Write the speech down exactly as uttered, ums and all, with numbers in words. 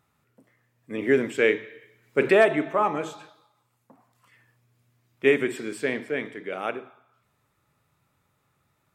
And then you hear them say, "But Dad, you promised." David said the same thing to God.